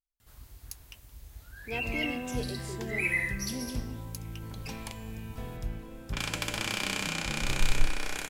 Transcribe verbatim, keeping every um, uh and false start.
Nyathi nitie e kind jonyuol.